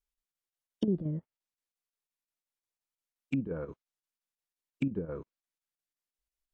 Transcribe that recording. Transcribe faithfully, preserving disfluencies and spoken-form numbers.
Edo. Edo. Edo.